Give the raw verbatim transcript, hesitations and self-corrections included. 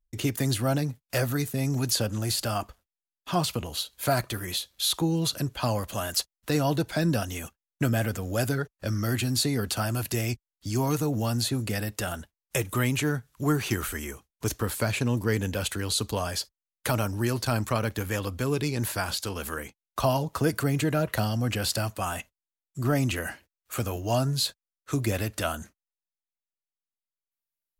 To keep things running, everything would suddenly stop. Hospitals, factories, schools, and power plants, they all depend on you. No matter the weather, emergency, or time of day, you're the ones who get it done. At Grainger, we're here for you with professional-grade industrial supplies. Count on real-time product availability and fast delivery. Call, click Grainger dot com, or just stop by. Grainger, for the ones who get it done.